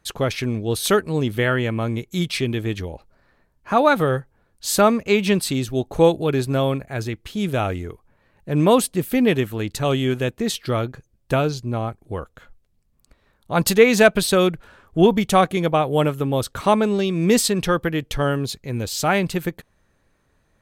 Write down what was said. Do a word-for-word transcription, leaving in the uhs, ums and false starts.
This question will certainly vary among each individual. However, some agencies will quote what is known as a p-value, and most definitively tell you that this drug does not work. On today's episode, we'll be talking about one of the most commonly misinterpreted terms in the scientific